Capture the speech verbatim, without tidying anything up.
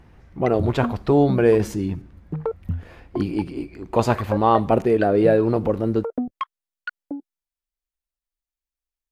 bueno, muchas costumbres y, y, y cosas que formaban parte de la vida de uno por tanto tiempo.